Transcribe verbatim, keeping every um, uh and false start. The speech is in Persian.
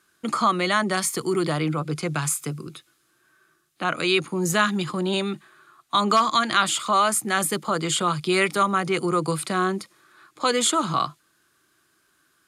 کاملا دست او رو در این رابطه بسته بود. در آیه پانزده میخونیم آنگاه آن اشخاص نزد پادشاه گرد آمده او را گفتند پادشاها